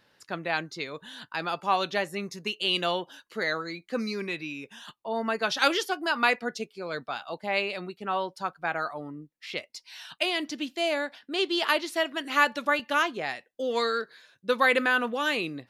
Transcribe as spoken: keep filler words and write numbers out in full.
come down to. I'm apologizing to the anal prairie community. Oh my gosh. I was just talking about my particular butt, okay? And we can all talk about our own shit. And to be fair, maybe I just haven't had the right guy yet, or the right amount of wine